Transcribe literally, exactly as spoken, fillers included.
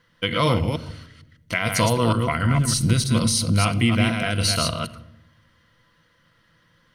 Like, oh, well, that's all the requirements? This must not be that bad a start.